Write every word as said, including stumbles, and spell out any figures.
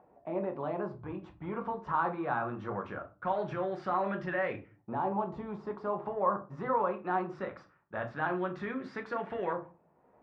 and Atlanta's Beach, beautiful Tybee Island, Georgia. Call Joel Solomon today, nine one two, six oh four, oh eight nine six. That's nine one two, six oh four,